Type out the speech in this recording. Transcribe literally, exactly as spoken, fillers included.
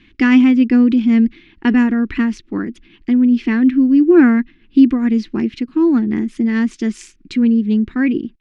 Guy had to go to him about our passports, and when he found who we were, he brought his wife to call on us and asked us to an evening party.